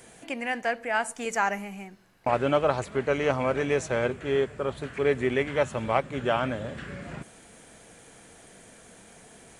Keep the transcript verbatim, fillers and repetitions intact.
के निरंतर प्रयास किए जा रहे हैं। माधवनगर हॉस्पिटल ये हमारे लिए शहर की एक तरफ से पूरे जिले की का संभाग की जान है।